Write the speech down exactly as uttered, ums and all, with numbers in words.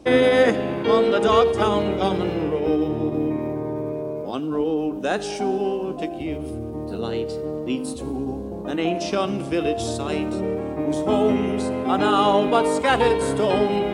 on the Dogtown Common Road. One road that's sure to give delight leads to an ancient village site, whose homes are now but scattered stone.